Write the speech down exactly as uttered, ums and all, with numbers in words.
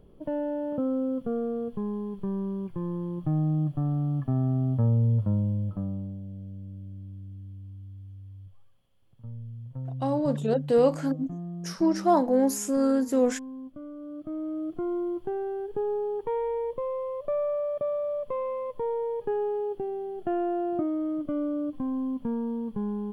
哦，我觉得可能初创公司就是